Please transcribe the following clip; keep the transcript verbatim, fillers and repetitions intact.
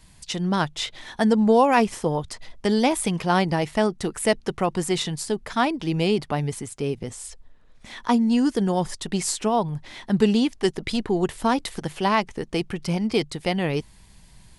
much, and the more I thought, the less inclined I felt to accept the proposition so kindly made by Missus Davis. I knew the North to be strong, and believed that the people would fight for the flag that they pretended to venerate.